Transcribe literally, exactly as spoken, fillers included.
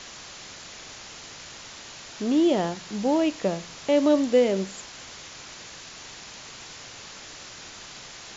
Мия Бойка эм эм дэнс.